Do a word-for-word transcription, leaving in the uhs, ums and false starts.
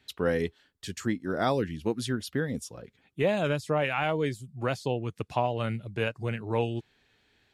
spray to treat your allergies. What was your experience like? Yeah, that's right. I always wrestle with the pollen a bit when it rolls